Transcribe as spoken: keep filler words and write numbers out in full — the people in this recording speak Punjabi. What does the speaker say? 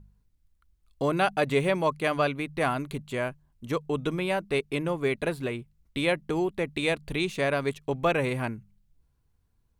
ਉਨ੍ਹਾਂ ਅਜਿਹੇ ਮੌਕਿਆਂ ਵੱਲ ਵੀ ਧਿਆਨ ਖਿੱਚਿਆ, ਜੋ ਉੱਦਮੀਆਂ ਤੇ ਇਨੋਵੇਟਰਜ਼ ਲਈ ਟੀਅਰ ਟੂ ਤੇ ਟੀਅਰ ਥ੍ਰੀ ਸ਼ਹਿਰਾਂ ਵਿੱਚ ਉੱਭਰ ਰਹੇ ਹਨ।